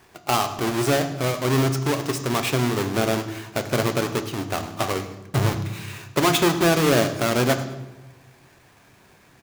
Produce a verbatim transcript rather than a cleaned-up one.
a pouze o Německu, a to s Tomášem Lindnerem, kterého tady teď vítám. Ahoj. Tomáš Lindner je redaktor